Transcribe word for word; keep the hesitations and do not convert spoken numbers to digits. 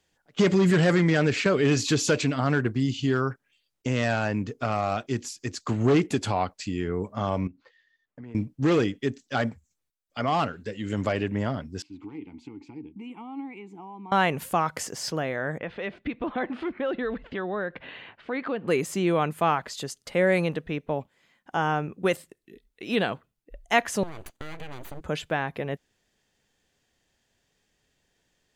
I can't believe you're having me on the show. It is just such an honor to be here. And uh, it's it's great to talk to you. Um, I mean, really, it's I'm I'm honored that you've invited me on. This is great. I'm so excited. The honor is all mine, Fox Slayer. If if people aren't familiar with your work, frequently see you on Fox, just tearing into people um, with, you know, excellent pushback, and it.